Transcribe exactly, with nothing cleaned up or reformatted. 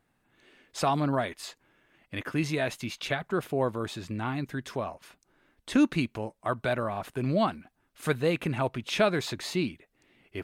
Solomon writes in Ecclesiastes chapter four, verses nine through twelve, "Two people are better off than one, for they can help each other succeed. If